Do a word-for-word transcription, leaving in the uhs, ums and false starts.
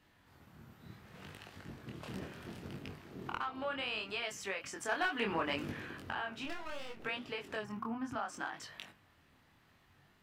Ah, morning. Yes, Rex, it's a lovely morning. Um, do you know where Brent left those Nkumas last night?